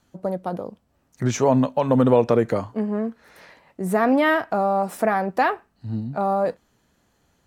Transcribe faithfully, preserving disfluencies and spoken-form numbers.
Úplne padol. Když on, on nominoval Tarika. Uh-huh. Za mňa uh, Franta. Uh-huh. Uh,